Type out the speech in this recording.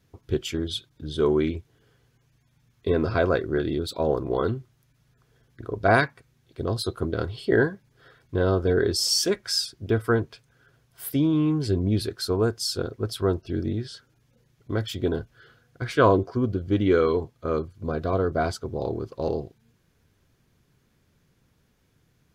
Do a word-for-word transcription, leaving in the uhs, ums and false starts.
pictures, Zoe, and the highlight videos all in one. Go back. You can also come down here. Now there is six different themes and music. So let's uh, let's run through these. I'm actually gonna actually I'll include the video of my daughter basketball with all